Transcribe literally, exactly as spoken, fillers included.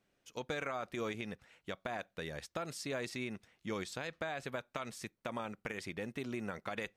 operaatioihin ja päättäjäistanssiaisiin, joissa he pääsevät tanssittamaan presidentin linnan kadettia